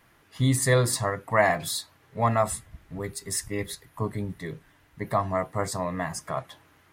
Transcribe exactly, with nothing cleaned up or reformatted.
He sells her crabs, one of which escapes cooking to become her personal mascot.